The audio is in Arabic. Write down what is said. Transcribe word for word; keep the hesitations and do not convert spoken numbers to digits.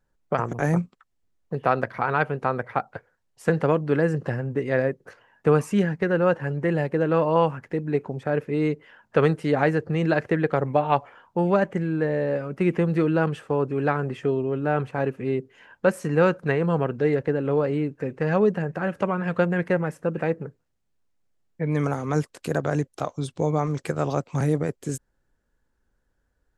فاهمك فاهم. فاهم. انت عندك حق، انا عارف انت عندك حق. بس انت برضو لازم تهندل يعني، تواسيها كده، اللي هو تهندلها كده، اللي هو اه هكتب لك ومش عارف ايه. طب انت عايزه اتنين، لا اكتب لك اربعه. ووقت ال تيجي تمضي يقول لها مش فاضي، يقول لها عندي شغل، يقول لها مش عارف ايه. بس اللي هو تنيمها مرضيه كده، اللي هو ايه، ت- تهودها. انت عارف طبعا احنا كنا بنعمل كده مع الستات بتاعتنا. يا ابني ما انا عملت كده بقالي بتاع اسبوع بعمل كده لغايه ما هي بقت